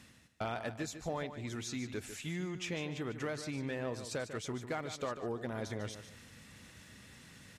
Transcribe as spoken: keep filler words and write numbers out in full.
Uh, at this point, he's received a few change of address emails, et cetera, so we've got to start organizing our...